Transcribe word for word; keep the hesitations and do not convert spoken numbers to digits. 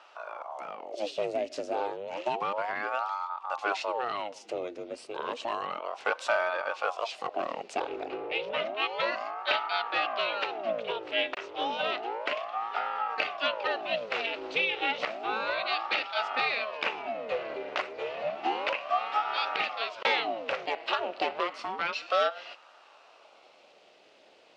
Was je wat te sagen? Das du, du bist ein Arsch. Verzeih, das ist das Verbot. Ich mach danach, aber bitte, Knopf ins Ohr. Bitte komm ich mir tierisch vor. Ich will was geben. Ich will was geben. Der Punk, der war zum Beispiel